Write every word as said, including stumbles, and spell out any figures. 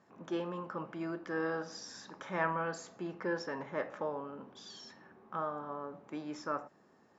gaming computers, cameras, speakers, and headphones. Uh, these are